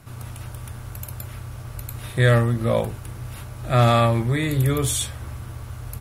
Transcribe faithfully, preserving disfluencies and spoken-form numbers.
Here we go. Uh, we use